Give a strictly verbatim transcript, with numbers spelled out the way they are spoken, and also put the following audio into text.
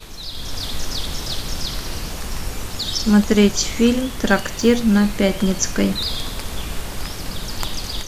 смотреть фильм трактир на пятницкой